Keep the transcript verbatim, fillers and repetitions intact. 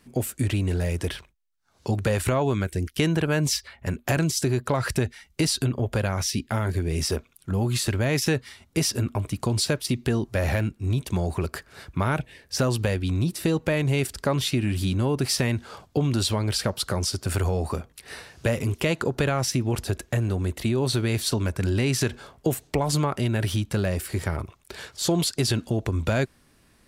of urineleider. Ook bij vrouwen met een kinderwens en ernstige klachten is een operatie aangewezen. Logischerwijze is een anticonceptiepil bij hen niet mogelijk. Maar zelfs bij wie niet veel pijn heeft, kan chirurgie nodig zijn om de zwangerschapskansen te verhogen. Bij een kijkoperatie wordt het endometrioseweefsel met een laser of plasma-energie te lijf gegaan. Soms is een open buik